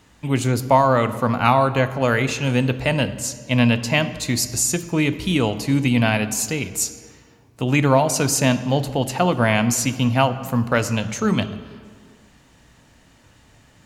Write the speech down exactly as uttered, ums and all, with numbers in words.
Language was borrowed from our Declaration of Independence in an attempt to specifically appeal to the United States. The leader also sent multiple telegrams seeking help from President Truman.